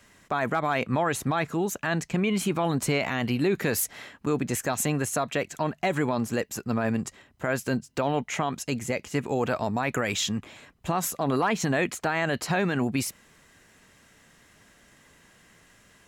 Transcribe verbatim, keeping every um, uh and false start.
by Rabbi Maurice Michaels and community volunteer Andy Lucas. We'll be discussing the subject on everyone's lips at the moment, President Donald Trump's executive order on migration. Plus, on a lighter note, Diana Toman will be